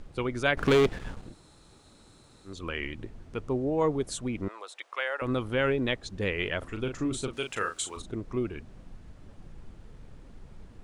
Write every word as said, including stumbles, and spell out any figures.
So exactly laid that the war with Sweden was declared on the very next day after the Truce of the Turks was concluded.